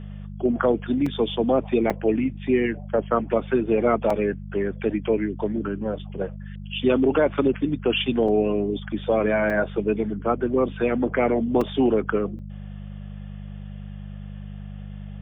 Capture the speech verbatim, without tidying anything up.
cum că au trimis o somație la poliție ca să amplaseze radare pe teritoriul comunei noastre. Și i-am rugat să ne trimită și nouă scrisoarea aia să vedem într-adevăr, să ia măcar o măsură că